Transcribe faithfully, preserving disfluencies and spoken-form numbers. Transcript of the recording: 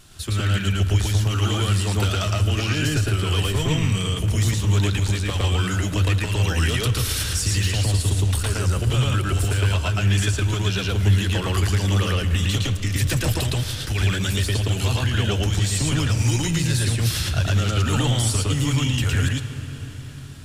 nationale d'une proposition de loi visant à abroger cette réforme, proposition de loi déposée par le groupe indépendant Lyotte. Si les chances sont très improbables pour faire annuler cette loi déjà promulguée par le président de la République, il est important pour les manifestants de rappeler leur opposition et leur mobilisation à l'image de Laurence, Yvonique,